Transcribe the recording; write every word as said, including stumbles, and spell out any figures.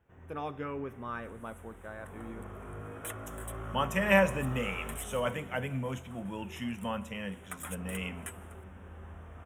Then I'll go with my with my fourth guy after you. Montana has the name, so I think I think most people will choose Montana because of the name.